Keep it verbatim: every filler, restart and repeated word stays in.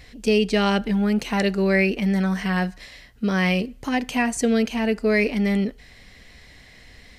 day job in one category, and then I'll have my podcast in one category, and then